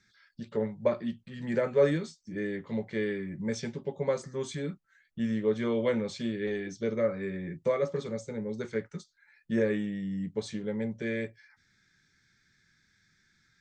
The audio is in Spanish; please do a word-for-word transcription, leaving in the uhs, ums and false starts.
y, con, ba- y, y mirando a Dios, eh, como que me siento un poco más lúcido y digo yo, bueno, sí, eh, es verdad, eh, todas las personas tenemos defectos y ahí posiblemente